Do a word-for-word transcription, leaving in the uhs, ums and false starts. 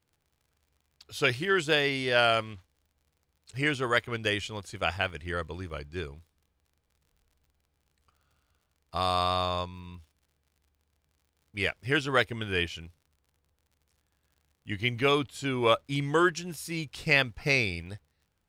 So here's a um, here's a recommendation. Let's see if I have it here. I believe I do. Um, yeah, here's a recommendation. You can go to uh, emergency campaign